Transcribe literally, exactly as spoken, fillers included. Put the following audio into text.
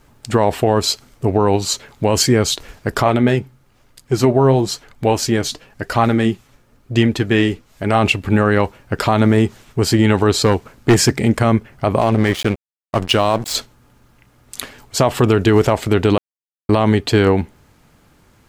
Draw forth the world's wealthiest economy. Is the world's wealthiest economy deemed to be an entrepreneurial economy with the universal basic income and the automation of jobs? Without further ado, without further delay, allow me to